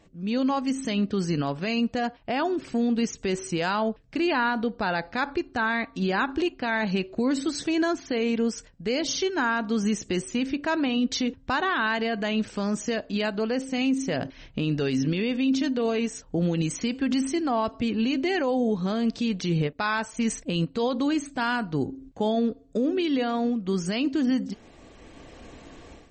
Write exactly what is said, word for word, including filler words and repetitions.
mil novecentos e noventa é um fundo especial criado para captar e aplicar recursos financeiros destinados especificamente para a área da infância e adolescência. Em dois mil e vinte e dois, o município de Sinop liderou o ranking de repasses em todo o estado, com um milhão duzentos e